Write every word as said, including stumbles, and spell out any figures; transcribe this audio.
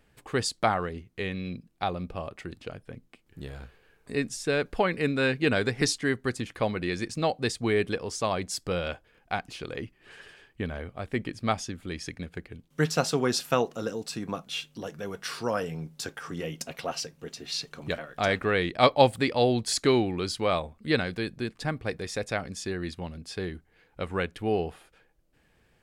Chris Barry in Alan Partridge, I think. Yeah. It's a point in the, you know, the history of British comedy is it's not this weird little side spur, actually. You know, I think it's massively significant. Britas always felt a little too much like they were trying to create a classic British sitcom yeah, character. I agree. Of the old school as well. You know, the, the template they set out in series one and two of Red Dwarf,